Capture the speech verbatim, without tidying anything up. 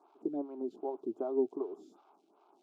fifty-nine minutes walk to Jago Close.